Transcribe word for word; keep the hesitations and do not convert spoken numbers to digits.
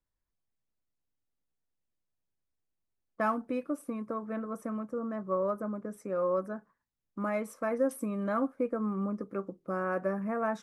Tá um pico sim, tô vendo você muito nervosa, muito ansiosa, mas faz assim, não fica muito preocupada, relaxa